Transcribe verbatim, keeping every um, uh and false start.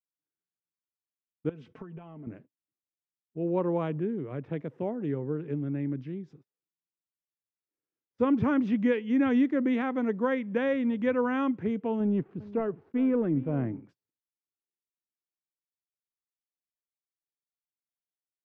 that's predominant. Well, what do I do? I take authority over it in the name of Jesus. Sometimes you get, you know, you could be having a great day and you get around people and you start feeling things.